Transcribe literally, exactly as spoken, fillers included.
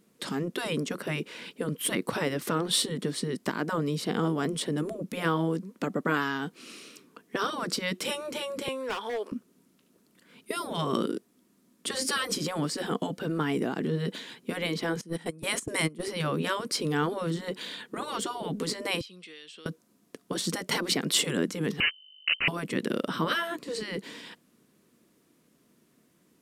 团队，你就可以用最快的方式，就是达到你想要完成的目标，叭叭叭。然后我其实听听听，然后因为我就是这段期间我是很 open mind 的啦，就是有点像是很 yes man， 就是有邀请啊，或者是如果说我不是内心觉得说我实在太不想去了，基本上我会觉得好啊，就是